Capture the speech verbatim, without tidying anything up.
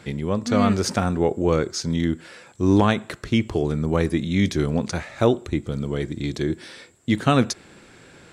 And you want to mm. understand what works, and you like people in the way that you do and want to help people in the way that you do. You kind of